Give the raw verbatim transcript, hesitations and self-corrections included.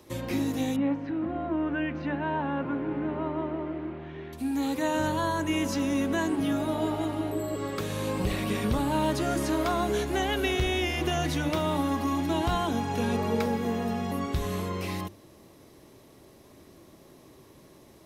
그대의 손을 잡은 너 내가 아니지만요 내게 와줘서 날 믿어줘 고맙다고